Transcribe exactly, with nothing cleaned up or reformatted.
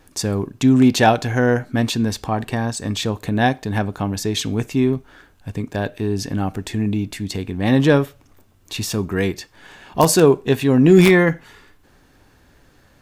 So do reach out to her, mention this podcast, and she'll connect and have a conversation with you. I think that is an opportunity to take advantage of. She's so great. Also, if you're new here,